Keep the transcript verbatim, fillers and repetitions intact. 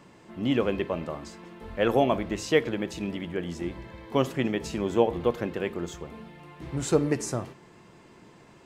ni leur indépendance. Elle rompt avec des siècles de médecine individualisée, construit une médecine aux ordres d'autres intérêts que le soin. Nous sommes médecins.